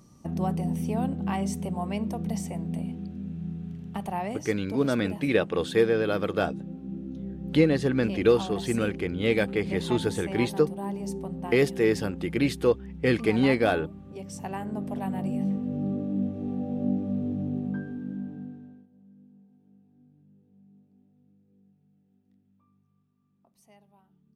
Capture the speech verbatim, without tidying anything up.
tu atención a este momento presente. A través Porque ninguna mentira procede de la verdad. ¿Quién es el mentiroso sino el que niega que Jesús es el Cristo? Este es anticristo, el que niega al... Y exhalando por la nariz. Observa